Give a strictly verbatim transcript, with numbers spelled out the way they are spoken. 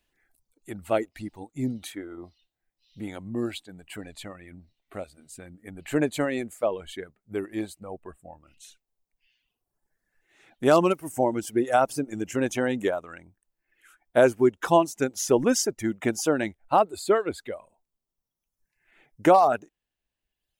invite people into being immersed in the Trinitarian presence. And in the Trinitarian fellowship, there is no performance. The element of performance would be absent in the Trinitarian gathering, as would constant solicitude concerning how'd the service go. God